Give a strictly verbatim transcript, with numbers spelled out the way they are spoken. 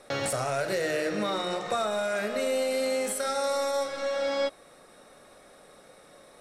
सारे मा पा नी सा